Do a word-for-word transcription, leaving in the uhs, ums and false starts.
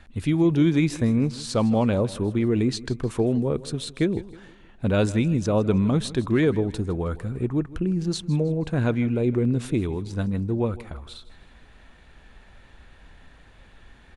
If you will do these things, someone else will be released to perform works of skill. And as these are the most agreeable to the worker, it would please us more to have you labor in the fields than in the workhouse.